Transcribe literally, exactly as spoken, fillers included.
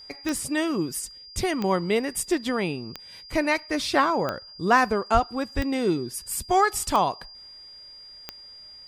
the snooze, ten more minutes to dream. Connect the shower, lather up with the news. Sports talk.